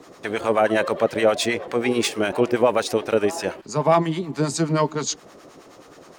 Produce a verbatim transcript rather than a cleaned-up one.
Wychowani jako patrioci powinniśmy kultywować tę tradycję. Za wami intensywny okres